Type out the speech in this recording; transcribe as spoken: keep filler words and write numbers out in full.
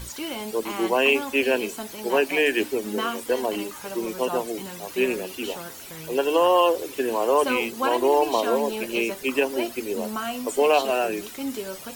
students, and N L P is something that gets massive and incredible results in a very short period of time. So what I'm going to be showing you is a quick mindset shift. You can do a quick